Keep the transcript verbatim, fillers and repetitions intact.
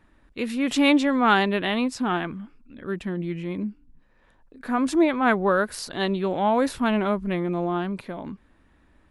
If you change your mind at any time, returned Eugene, come to me at my works, and you'll always find an opening in the lime kiln.